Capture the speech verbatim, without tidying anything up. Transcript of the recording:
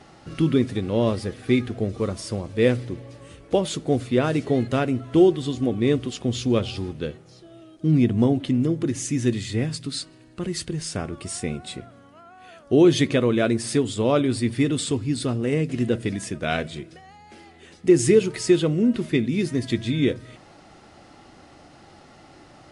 tudo entre nós é feito com o coração aberto, posso confiar e contar em todos os momentos com sua ajuda. Um irmão que não precisa de gestos para expressar o que sente. Hoje quero olhar em seus olhos e ver o sorriso alegre da felicidade. Desejo que seja muito feliz neste dia